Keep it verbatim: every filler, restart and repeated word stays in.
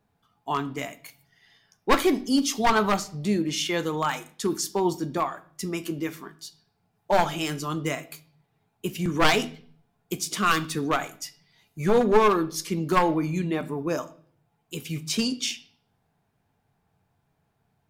on deck. What can each one of us do to share the light, to expose the dark, to make a difference? All hands on deck. If you write, it's time to write. Your words can go where you never will. If you teach,